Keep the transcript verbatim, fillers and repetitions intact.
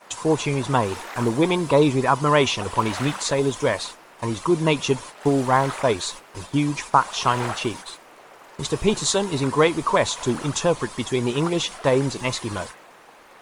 fortune is made, and the women gaze with admiration upon his neat sailor's dress, and his good-natured, full, round face, and huge, fat, shining cheeks. Mister Peterson is in great request to interpret between the English, Danes, and Eskimo.